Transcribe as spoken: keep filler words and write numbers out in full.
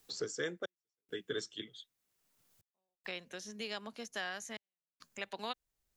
sesenta y sesenta y tres kilos. Ok, entonces digamos que estás, en, le pongo